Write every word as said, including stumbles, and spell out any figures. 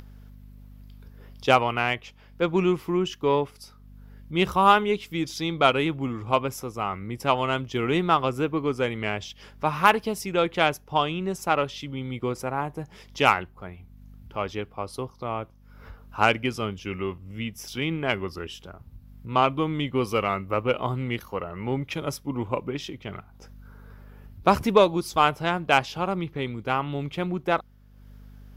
جوانک به بلور فروش گفت میخواهم یک ویترین برای بلورها بسازم. میتوانم جلوی مغازه بگذاریمش و هر کسی را که از پایین سراشیبی میگذرد جلب کنیم. تاجر پاسخ داد هرگز آن جلو ویترین نگذاشتم. مردم میگذرند و به آن میخورند. ممکن است بلورها بشکنند. وقتی با گوسفندهایم دشت‌ها را میپیمودم ممکن بود در